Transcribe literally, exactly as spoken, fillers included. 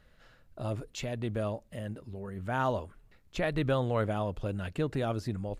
of Chad Daybell and Lori Vallow. Chad Daybell and Lori Vallow pled not guilty, obviously, to multiple